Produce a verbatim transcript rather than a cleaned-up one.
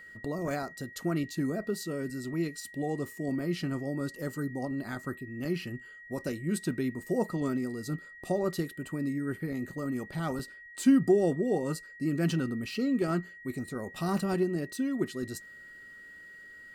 blow out to twenty-two episodes as we explore the formation of almost every modern African nation, what they used to be before colonialism, politics between the European colonial powers, two Boer wars, the invention of the machine gun. We can throw apartheid in there too, which leads us